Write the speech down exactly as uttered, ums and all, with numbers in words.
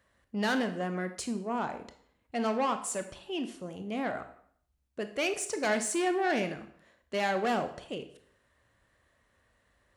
None of them are too wide, and the walks are painfully narrow. But thanks to Garcia Moreno, they are well paved.